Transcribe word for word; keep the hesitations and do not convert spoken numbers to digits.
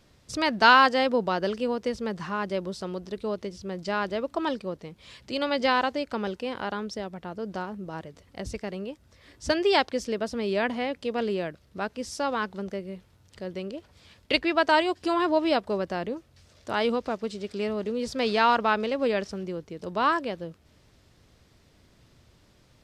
इसमें दा आ जाए वो बादल के होते हैं, इसमें धा आ जाए वो समुद्र के होते हैं, जिसमें जा आ जाए वो कमल के होते हैं। तीनों में जा आ रहा तो ये कमल के, आराम से आप हटा दो दा बारिद, ऐसे करेंगे। संधि आपके सिलेबस में यड़ है, केवल यड़, बाकी सब आंख बंद करके कर देंगे। ट्रिक भी बता रही हूँ क्यों है वो भी आपको बता रही हूँ, तो आई होप आपको चीज़ें क्लियर हो रही हूँ। जिसमें या और बा मिले वो यड़ संधि होती है, तो बा आ गया तो